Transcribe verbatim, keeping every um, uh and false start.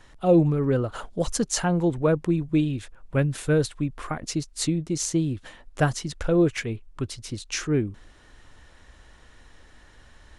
Oh Marilla, what a tangled web we weave, when first we practice to deceive. That is poetry, but it is true.